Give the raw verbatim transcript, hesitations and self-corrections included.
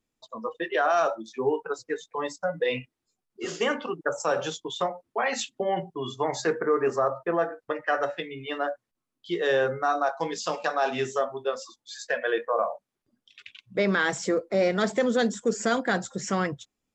a feriados e outras questões também. E dentro dessa discussão, quais pontos vão ser priorizados pela bancada feminina que, é, na, na comissão que analisa mudanças do sistema eleitoral? Bem, Márcio, é, nós temos uma discussão, que é uma discussão antiga,